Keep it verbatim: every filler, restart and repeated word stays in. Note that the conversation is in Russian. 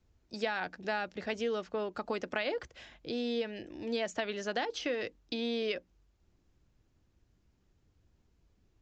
я, когда приходила в какой-то проект, и мне ставили задачу, и